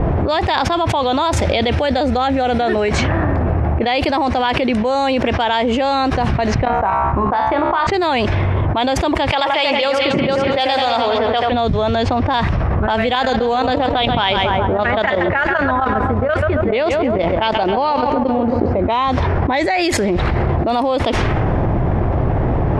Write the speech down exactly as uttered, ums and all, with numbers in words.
Nós tá, sabe a folga nossa? É depois das nove horas da noite. E daí que nós vamos tomar aquele banho, preparar a janta pra descansar. Não tá sendo fácil não, hein? Mas nós estamos com aquela fé em Deus, que se Deus quiser, né, Dona Rosa? Até o final do ano nós vamos estar... A virada do ano nós já tá em paz. Vai estar de casa nova, se Deus quiser. Deus quiser. Casa nova, todo mundo sossegado. Mas é isso, gente. Dona Rosa tá aqui.